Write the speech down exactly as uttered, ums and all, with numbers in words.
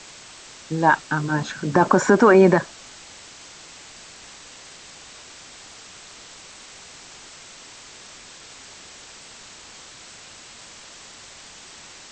لا مش ده، قصته ايه ده؟